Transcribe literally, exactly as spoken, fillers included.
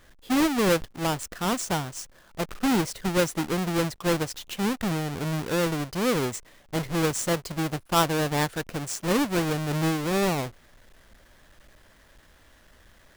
Here lived Las Casas, a priest who was the Indians' greatest champion in the early days, and who is said to be the father of African slavery in the New World.